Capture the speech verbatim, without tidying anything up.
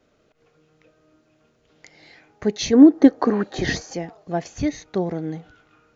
почему ты крутишься во все стороны